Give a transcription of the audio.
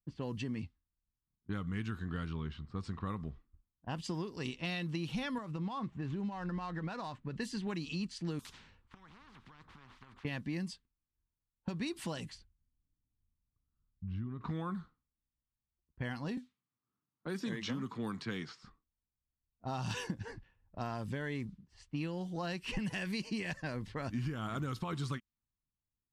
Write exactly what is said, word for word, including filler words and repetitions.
Mister Old Jimmy. Yeah, major congratulations. That's incredible. Absolutely. And the hammer of the month is Umar Nurmagomedov, but this is what he eats, Luke, for his breakfast of champions. Habib flakes. Junicorn? Apparently. I think Junicorn taste. Uh, uh, very steel-like and heavy. Yeah. Yeah, I know. It's probably just like